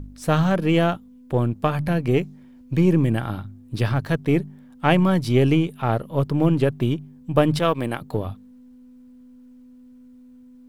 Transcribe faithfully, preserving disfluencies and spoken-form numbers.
ᱥᱟᱦᱟᱨ ᱨᱮᱭᱟᱜ ᱯᱳᱱ ᱯᱟᱦᱴᱟ ᱜᱮ ᱵᱤᱨ ᱢᱮᱱᱟᱜᱼᱟ, ᱡᱟᱦᱟᱸ ᱠᱷᱟᱹᱛᱤᱨ ᱟᱭᱢᱟ ᱡᱤᱭᱟᱹᱞᱤ ᱟᱨ ᱚᱛᱢᱚᱱ ᱡᱟᱹᱛᱤ ᱵᱟᱧᱪᱟᱣ ᱢᱮᱱᱟᱜ ᱠᱚᱣᱟ ᱾